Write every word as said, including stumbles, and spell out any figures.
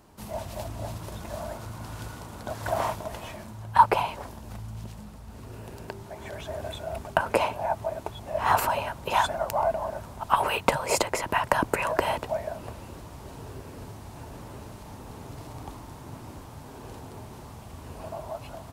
Okay. Make sure Santa's up. Okay. Halfway up his neck. Halfway up, yeah. Santa right on it. I'll wait till he sticks it back up real good. Halfway up.